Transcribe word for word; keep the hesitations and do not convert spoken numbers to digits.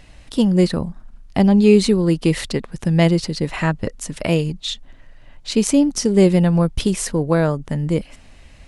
Being little and unusually gifted with the meditative habits of age, she seemed to live in a more peaceful world than this.